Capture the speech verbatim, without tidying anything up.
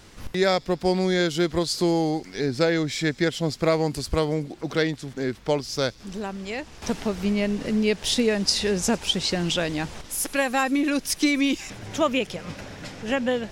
Ja proponuję, żeby po prostu zajął się pierwszą sprawą, to sprawą Ukraińców w Polsce. Dla mnie to powinien nie przyjąć zaprzysiężenia. Sprawami ludzkimi. Człowiekiem, żeby